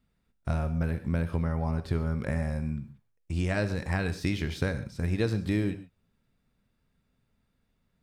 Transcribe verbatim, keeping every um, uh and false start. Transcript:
uh, med- medical marijuana to him, and he hasn't had a seizure since. And he doesn't do